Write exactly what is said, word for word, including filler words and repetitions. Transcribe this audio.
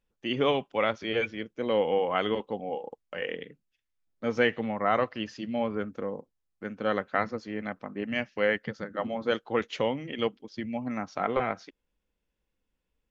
divertido, por así decírtelo, o algo como, eh, no sé, como raro que hicimos dentro, dentro de la casa, así en la pandemia, fue que sacamos el colchón y lo pusimos en la sala, así